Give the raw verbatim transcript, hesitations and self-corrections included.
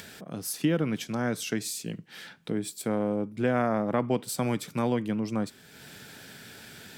сферы, начиная с шесть семь. То есть для работы самой технологии нужна